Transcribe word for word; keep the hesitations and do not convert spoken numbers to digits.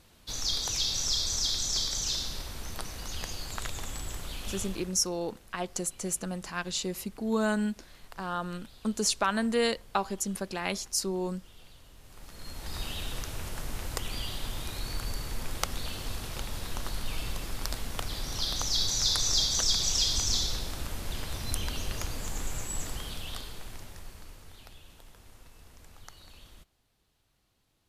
Das sind eben so alttestamentarische Figuren. Ähm, und das Spannende, auch jetzt im Vergleich zu